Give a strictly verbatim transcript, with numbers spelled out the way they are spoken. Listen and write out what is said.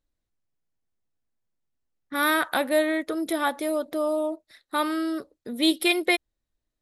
हाँ, अगर तुम चाहते हो तो हम वीकेंड पे